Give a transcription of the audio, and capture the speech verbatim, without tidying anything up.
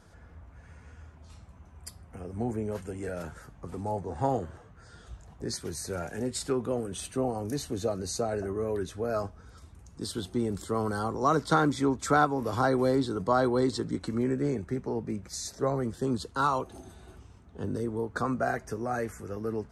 uh, the moving of the uh, of the mobile home. This was, uh, and it's still going strong. This was on the side of the road as well. This was being thrown out. A lot of times you'll travel the highways or the byways of your community and people will be throwing things out and they will come back to life with a little